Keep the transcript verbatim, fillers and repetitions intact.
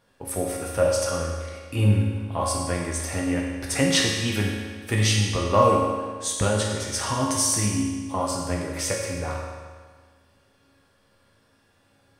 for for the first time in Arsene Wenger's tenure, potentially even finishing below Spurs, Chris. It's hard to see Arsene Wenger accepting that.